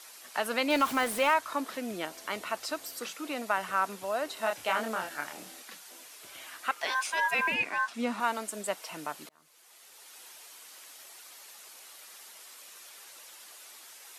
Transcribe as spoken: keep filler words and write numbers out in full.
Also wenn ihr nochmal sehr komprimiert ein paar Tipps zur Studienwahl haben wollt, hört gerne mal rein. Habt euch Schwitze. Wir hören uns im September wieder.